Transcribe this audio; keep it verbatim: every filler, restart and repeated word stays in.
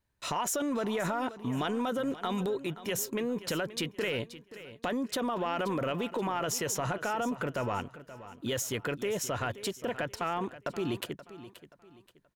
हासन् वर्यः मन्मदन् अम्बु इत्यस्मिन् चलच्चित्रे पञ्चमवारं रविकुमारस्य सहकारं कृतवान्, यस्य कृते सः चित्रकथाम् अपि लिखितवान्।